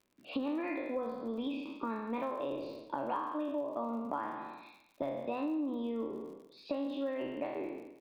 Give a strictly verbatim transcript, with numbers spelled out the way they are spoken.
Hammered was released on Metal Is, a rock label owned by the then-new Sanctuary Records.